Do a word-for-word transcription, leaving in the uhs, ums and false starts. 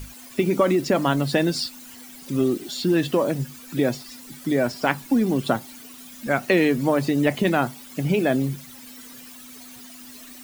det kan godt irritere mig, når Sandes, du ved, side af historien bliver, bliver sagt uimodsagt. Ja. Øh, hvor jeg siger, jeg kender en helt anden